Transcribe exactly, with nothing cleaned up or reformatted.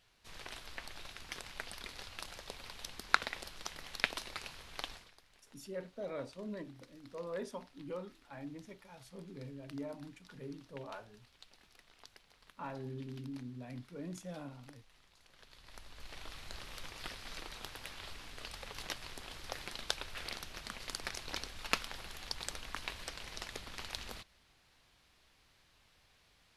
Cierta razón en, en todo eso. Yo en ese caso le daría mucho crédito al, a la influencia de,